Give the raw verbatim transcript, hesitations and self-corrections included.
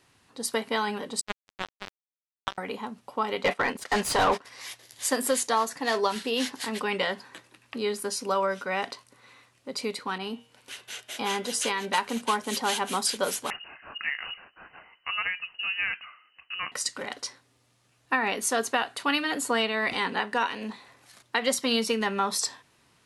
just by feeling that just already have quite a difference. And so since this doll's kind of lumpy, I'm going to use this lower grit, the two twenty, and just sand back and forth until I have most of those left. Next grit. Alright, so it's about twenty minutes later, and I've gotten, I've just been using the most